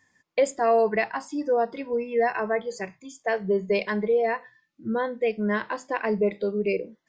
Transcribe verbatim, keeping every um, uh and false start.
Esta obra ha sido atribuida a varios artistas desde Andrea Mantegna hasta Alberto Durero.